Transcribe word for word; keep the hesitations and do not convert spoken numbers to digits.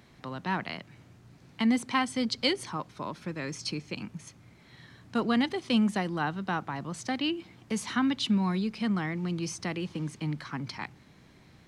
about it. And this passage is helpful for those two things. But one of the things I love about Bible study is how much more you can learn when you study things in context.